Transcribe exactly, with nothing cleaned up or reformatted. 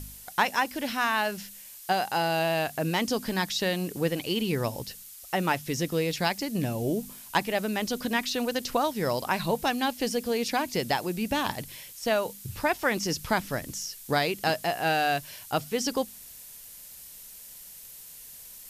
I, I could have a, a, a mental connection with an eighty-year-old. Am I physically attracted? No. I could have a mental connection with a twelve-year-old. I hope I'm not physically attracted. That would be bad. So preference is preference, right? A, a, a physical